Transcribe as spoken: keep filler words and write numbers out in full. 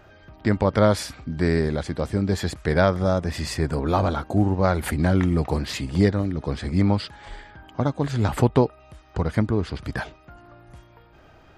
tiempo atrás de la situación desesperada, de si se doblaba la curva, al final lo consiguieron, lo conseguimos. Ahora, ¿cuál es la foto, por ejemplo, de su hospital?